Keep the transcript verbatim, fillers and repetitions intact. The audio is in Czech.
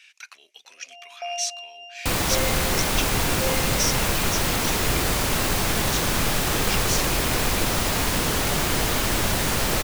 takovou okružní procházkou.